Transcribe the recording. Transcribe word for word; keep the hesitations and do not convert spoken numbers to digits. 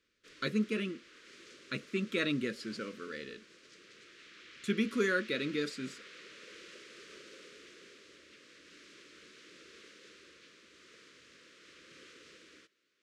I think getting, I think getting gifts is overrated. To be clear, getting gifts is...